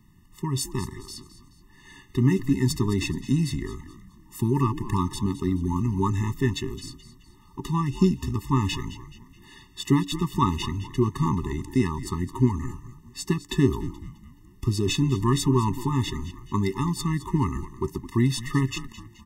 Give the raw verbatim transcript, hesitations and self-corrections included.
For aesthetics. To make the installation easier, fold up approximately one and one-half inches. Apply heat to the flashing. Stretch the flashing to accommodate the outside corner. Step two. Position the VersaWeld flashing on the outside corner with the pre-stretched